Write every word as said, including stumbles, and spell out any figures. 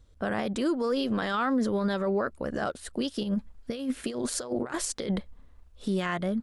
But I do believe my arms will never work without squeaking. They feel so rusted," he added.